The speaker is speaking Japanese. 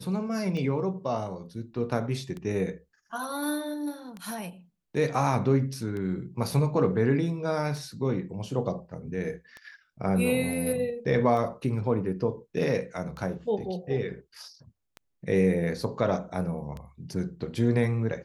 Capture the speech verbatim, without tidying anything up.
その前にヨーロッパをずっと旅してて、ああ、はい。で、ああ、ドイツ、まあその頃ベルリンがすごい面白かったんで、あへの、え、で、ワーキングホリデー取って、あの、帰っほうてほうほう。きて、えーそこから、あの、ずっとじゅうねんぐらい